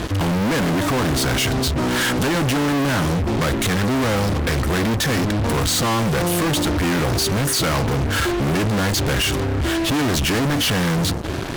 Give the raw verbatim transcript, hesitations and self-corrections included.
on many recording sessions. They are joined now by Kenny Burrell and Grady Tate for a song that first appeared on Smith's album, Midnight Special. Here is Jay McShann's